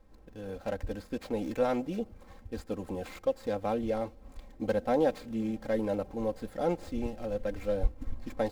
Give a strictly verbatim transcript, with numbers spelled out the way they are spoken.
charakterystycznej Irlandii. Jest to również Szkocja, Walia, Bretania, czyli kraina na północy Francji, ale także